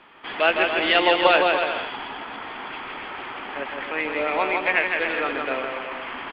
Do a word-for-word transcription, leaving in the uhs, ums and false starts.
Buzz is a yellow buzz. That's the only thing that has been on the